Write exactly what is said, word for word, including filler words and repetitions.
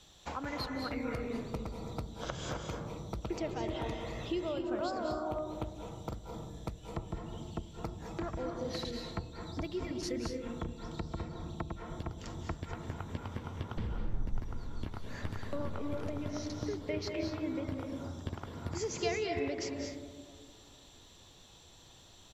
I'm in a small area. I'm terrified. You go first. Not all this. I think he's in the city. Oh, this is very scary. This is scary as mixes.